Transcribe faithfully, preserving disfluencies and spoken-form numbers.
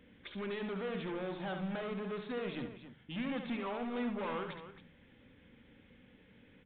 when individuals have made a decision. Unity only works